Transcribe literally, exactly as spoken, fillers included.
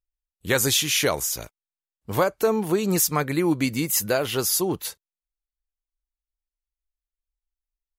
Я защищался. В этом вы не смогли убедить даже суд.